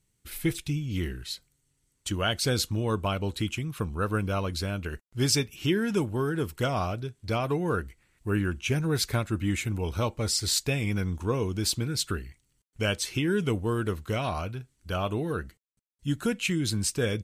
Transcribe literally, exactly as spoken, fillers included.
fifty years. To access more Bible teaching from Reverend Alexander, visit hear the word of god dot org, where your generous contribution will help us sustain and grow this ministry. That's hear the word of god dot org. You could choose instead